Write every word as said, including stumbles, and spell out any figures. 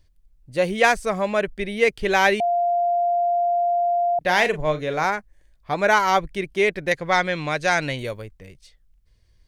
जहियासँ हमर प्रिय खिलाड़ी रिटायर भऽ गेलाह हमरा आब क्रिकेट देखबामे मजा नहि अबैत अछि।